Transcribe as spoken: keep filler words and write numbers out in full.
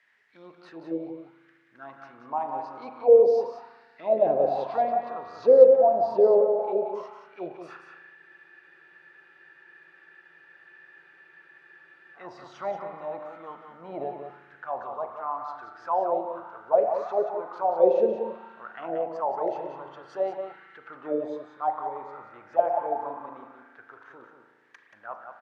e to the nineteen minus equals, and I have a strength of zero point zero eight eight. Is the strength of the magnetic field needed to cause electrons to accelerate at the right circular acceleration, or angular acceleration, I should say, to produce microwaves of the exact wavelength we need to cook food. And up, up